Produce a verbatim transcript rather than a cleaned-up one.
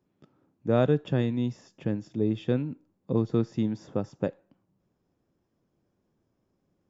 the other Chinese translation also seems suspect